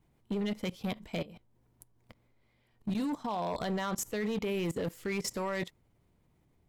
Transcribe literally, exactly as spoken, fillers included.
even if they can't pay. U-Haul announced thirty days of free storage